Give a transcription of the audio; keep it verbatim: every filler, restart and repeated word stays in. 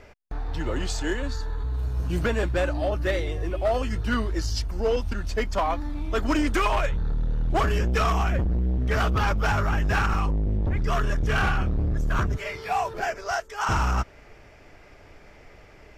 Dude, are you serious? You've been in bed all day and all you do is scroll through TikTok. Like, what are you doing? What are you doing? Get up out of bed right now and go to the gym. It's time to get yo, baby. Let's go.